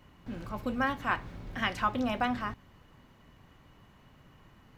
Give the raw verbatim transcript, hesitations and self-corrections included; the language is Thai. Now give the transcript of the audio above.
ขอบคุณมากค่ะอาหารเช้าเป็นไงบ้างคะ